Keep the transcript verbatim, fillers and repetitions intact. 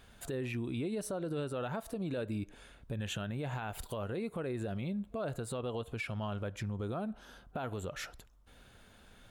ژوئیه سال دو هزار و هفت میلادی به نشانه هفت قاره کره زمین با احتساب قطب شمال و جنوبگان برگزار شد.